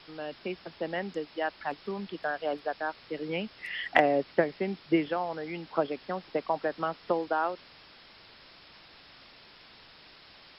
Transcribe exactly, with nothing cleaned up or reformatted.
Tu sais, cette semaine de Ziad Khaltoum, qui est un réalisateur syrien. Euh, c'est un film qui, déjà, on a eu une projection qui était complètement sold out.